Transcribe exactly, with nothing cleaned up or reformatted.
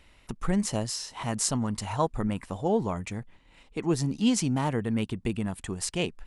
The princess had someone to help her make the hole larger. It was an easy matter to make it big enough to escape.